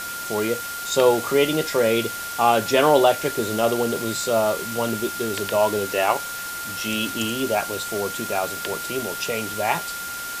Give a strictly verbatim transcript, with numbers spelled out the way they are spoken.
for you. So creating a trade. Uh, General Electric is another one that was uh, one that was a dog in the Dow. G E, that was for two thousand fourteen. We'll change that.